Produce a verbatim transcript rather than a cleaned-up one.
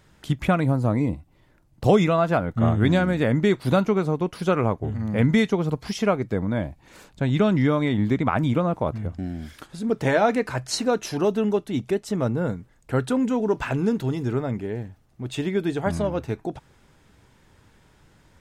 기피하는 현상이 더 일어나지 않을까. 음. 왜냐하면 이제 엔비에이 구단 쪽에서도 투자를 하고 음. 엔비에이 쪽에서도 푸시를 하기 때문에 이런 유형의 일들이 많이 일어날 것 같아요. 음. 사실 뭐 대학의 가치가 줄어든 것도 있겠지만은 결정적으로 받는 돈이 늘어난 게 뭐 지리교도 이제 활성화가 음. 됐고